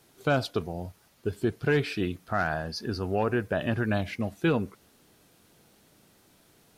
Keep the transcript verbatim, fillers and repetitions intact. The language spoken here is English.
Festival, the Fipresci Prize is awarded by international film critics.